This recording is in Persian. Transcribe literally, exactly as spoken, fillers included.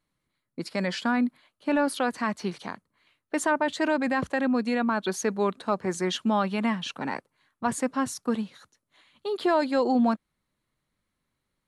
ویتکنشتاین کلاس را تعطیل کرد. پسر بچه را به دفتر مدیر مدرسه برد تا پزشک معاینه‌اش کند و سپس گریخت. اینکه آیا او